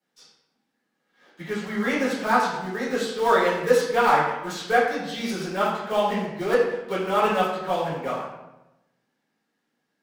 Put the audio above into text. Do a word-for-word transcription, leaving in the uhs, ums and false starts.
Because we read this passage, we read this story, and this guy respected Jesus enough to call him good, but not enough to call him God.